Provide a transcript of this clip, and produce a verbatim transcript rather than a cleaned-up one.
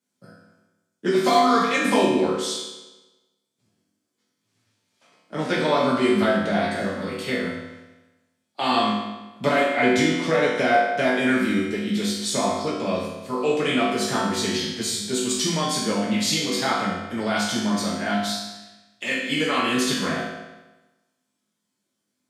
You're the founder of InfoWars. I don't think I'll ever be invited back. I don't really care. Um, but I, I do credit that, that interview that you just saw a clip of for opening up this conversation. This, this was two months ago, and you've seen what's happened in the last two months on X, and even on Instagram.